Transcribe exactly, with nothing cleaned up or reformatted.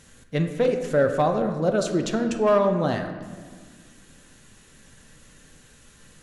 In faith, fair father, let us return to our own land.